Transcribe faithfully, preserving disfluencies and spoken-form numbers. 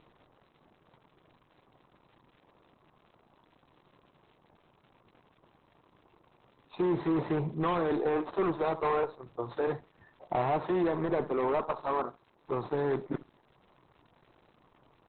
Sí, sí, sí. No, él, él soluciona todo eso. Entonces, ajá, sí, ya mira, te lo voy a pasar ahora. Entonces,